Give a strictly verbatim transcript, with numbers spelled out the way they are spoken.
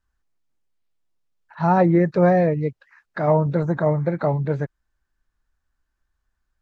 हाँ ये तो है, ये काउंटर से काउंटर, काउंटर से